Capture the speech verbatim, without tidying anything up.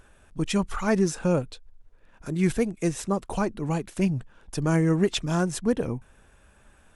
But your pride is hurt, and you think it's not quite the right thing to marry a rich man's widow.